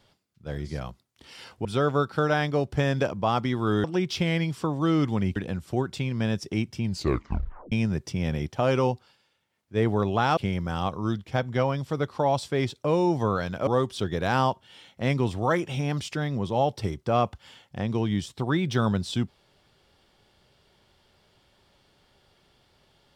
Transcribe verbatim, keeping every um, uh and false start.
There you go. Observer Kurt Angle pinned Bobby Roode. Hardly chanting for Roode when he in fourteen minutes, eighteen seconds in the T N A title. They were loud. Came out. Roode kept going for the crossface over and over. Ropes or get out. Angle's right hamstring was all taped up. Angle used three German super.